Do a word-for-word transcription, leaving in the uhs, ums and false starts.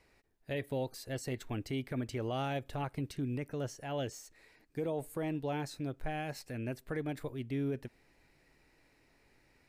Hey folks, S H one T coming to you live, talking to Nicholas Ellis. Good old friend, blast from the past, and that's pretty much what we do at the...